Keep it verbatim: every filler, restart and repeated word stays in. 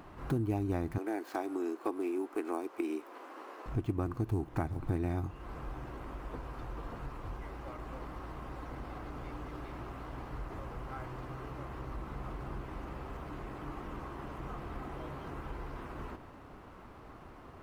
ต้นยางใหญ่ทางด้านซ้ายมือก็มีอายุเป็นร้อยปีปัจจุบันก็ถูกตัดออกไปแล้ว